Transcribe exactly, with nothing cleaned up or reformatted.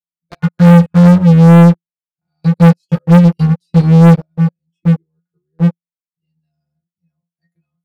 Starting into, uh, into your career in uh, you know, economics.